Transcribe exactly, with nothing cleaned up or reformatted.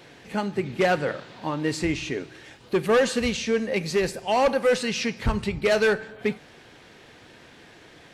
Come together on this issue. Diversity shouldn't exist. All diversity should come together.